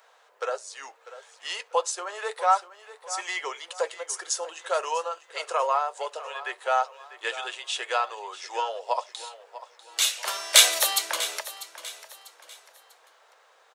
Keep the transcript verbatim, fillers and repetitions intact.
Brasil. E pode ser o N D K. Se liga, o link tá aqui na descrição do De Carona. Entra lá, vota no N D K e ajuda a gente a chegar no João Rock.